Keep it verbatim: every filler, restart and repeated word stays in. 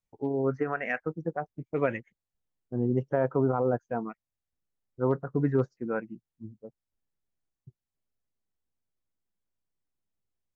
ও যে মানে এত কিছু কাজ করতে পারে, মানে জিনিসটা খুবই ভালো লাগছে আমার। রোবটটা খুবই জোশ ছিল আর কি।